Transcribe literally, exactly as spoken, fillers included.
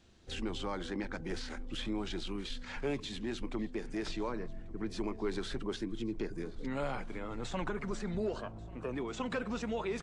Os meus olhos em minha cabeça, do Senhor Jesus, antes mesmo que eu me perdesse. E olha, eu vou dizer uma coisa, eu sempre gostei muito de me perder. Ah, Adriano, eu só não quero que você morra, entendeu? Eu só não quero que você morra.